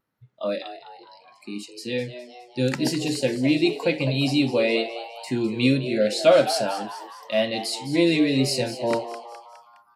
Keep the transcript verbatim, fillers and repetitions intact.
Oh, yeah. Applications here. So this is just a really quick and easy way to mute your startup sound, and it's really really simple.